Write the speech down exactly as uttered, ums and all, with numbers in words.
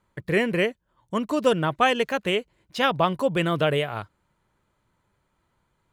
Train ᱨᱮ ᱩᱱᱠᱩ ᱫᱚ ᱱᱟᱯᱟᱭ ᱞᱮᱠᱟᱛᱮ ᱪᱟ ᱵᱟᱝᱠᱚ ᱵᱮᱱᱟᱣ ᱫᱟᱲᱮᱭᱟᱜᱼᱟ ᱾